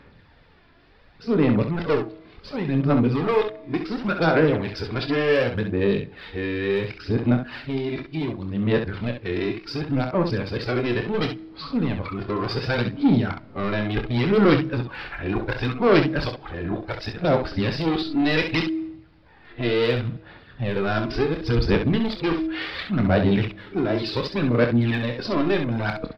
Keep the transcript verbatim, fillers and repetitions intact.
소리에 맞고 소리는 담배로 믹스나 가래 믹스나 쉐베데 믹스나 이 이거는 미에드나 믹스나 o sea sai sapere pure sonia per processare via ora mi io lo è Lucas il poi eso è Lucas il Auxiasius nereki eh Erdam se se se minuscule una baglie la isosten moradnile sono nemmeno